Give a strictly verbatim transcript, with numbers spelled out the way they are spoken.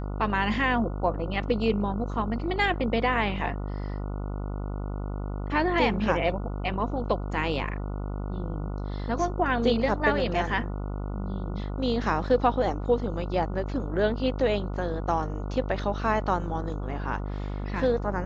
ประมาณห้าหกขวบอะไรเงี้ยไปยืนมองพวกเขามันไม่น่าเป็นไปได้ค่ะถ้าถ้าแอมเห็นจริงค่ะแอมแอมก็คงตกใจอ่ะอืมแล้วคุณกวางจริงค่ะเป็มีเรื่องเล่านอย่างนั้น อีกไหมคะอืมมีค่ะคือพอคุณแอมพูดถึงเมื่อกี้นึกถึงเรื่องที่ตัวเองเจอตอนที่ไปเข้าค่ายตอนมหนึ่งเลยค่ะค่ะคือตอนนั้น